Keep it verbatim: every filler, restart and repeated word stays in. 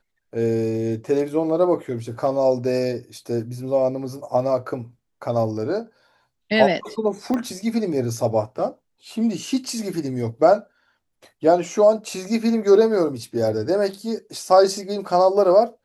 Ee, televizyonlara bakıyorum işte Kanal D, işte bizim zamanımızın ana akım kanalları. Hafta Evet. sonu full çizgi film yeri sabahtan. Şimdi hiç çizgi film yok. Ben yani şu an çizgi film göremiyorum hiçbir yerde. Demek ki sadece çizgi film kanalları var.